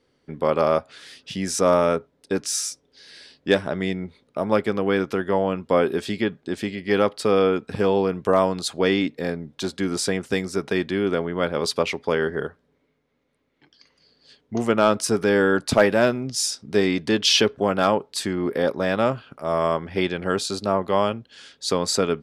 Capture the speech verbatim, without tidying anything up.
but uh, he's uh, it's yeah. I mean, I'm liking the way that they're going, but if he could if he could get up to Hill and Brown's weight and just do the same things that they do, then we might have a special player here. Moving on to their tight ends, they did ship one out to Atlanta. Um, Hayden Hurst is now gone, so instead of